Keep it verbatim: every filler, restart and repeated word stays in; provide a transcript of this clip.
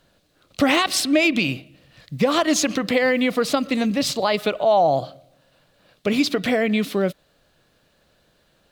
Perhaps, maybe, God isn't preparing you for something in this life at all, but he's preparing you for a